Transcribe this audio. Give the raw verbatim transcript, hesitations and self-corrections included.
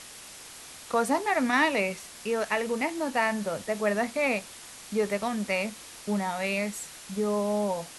Cosas normales y o- algunas no tanto. ¿Te acuerdas que yo te conté una vez, yo